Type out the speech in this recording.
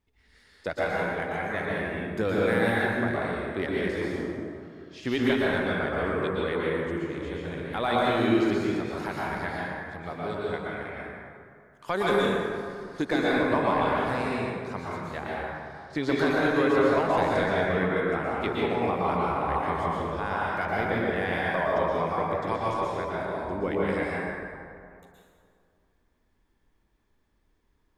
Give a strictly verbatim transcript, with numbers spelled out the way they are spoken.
จากการทำงานอย่างเดินหน้าไปเปลี่ยนสู่ชีวิตการทำงานใหม่ไปเรื่อยๆเรื่อยๆอะไรคือสิ่งที่สำคัญนะสำหรับเรื่องการทำงานข้อที่หนึ่งคือการกำหนดเป้าหมายให้คำสัญญาสิ่งสำคัญคือโดยจะต้องใส่ใจในบริเวณการเกี่ยวกับความหลากหลายความสุภาพการไม่ได้แย่ต่อตัวความรับผิดชอบข้อสุดท้ายด้วยนะฮะ